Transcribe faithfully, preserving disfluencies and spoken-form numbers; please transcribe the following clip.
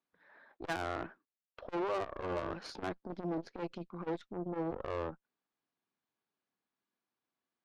Jeg prøver at snakke med de mennesker, jeg gik på højskole med, og